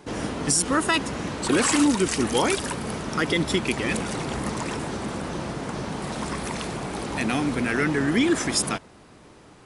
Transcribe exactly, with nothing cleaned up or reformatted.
This is perfect. So let's remove the full boy. I can kick again. And now I'm gonna learn the real freestyle.